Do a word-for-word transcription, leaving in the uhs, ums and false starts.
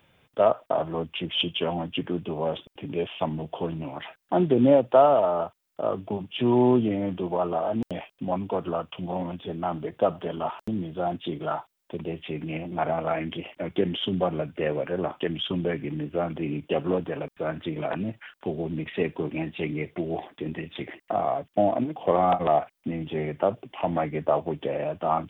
ta logic si chang jitu duwas tinde samukholnyor andene ta gupchu yen duwala ne mongod la thungong je nambe kapdela mizan chigla tinde chine ngararangi kem sumba la dewarela kem sumba gi mizan di tablo de la chigla ne pugo mixe ko ngen chenge pugo tinde chig a pon an khora la ninje ta phamage ta ko ja ta